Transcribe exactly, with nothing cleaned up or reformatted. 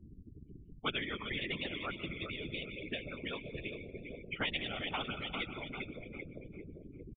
Whether you're creating an immersive video game set in a real city, training an autonomous vehicle,